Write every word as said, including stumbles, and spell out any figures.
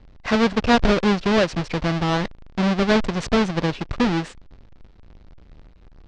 However, the capital is yours, Mister Dunbar, and you have the right to dispose of it as you please.